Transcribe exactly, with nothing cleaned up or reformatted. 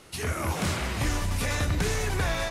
Kill.